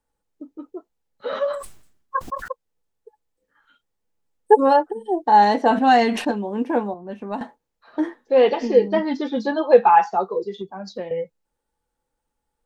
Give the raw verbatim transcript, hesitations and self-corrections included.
什么？哎，小时候也蠢萌蠢萌的是吧？对，但是但嗯是就是真的会把小狗就是当成